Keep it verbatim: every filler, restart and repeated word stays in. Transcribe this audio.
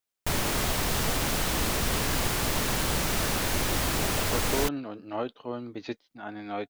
Protonen und Neutronen besitzen eine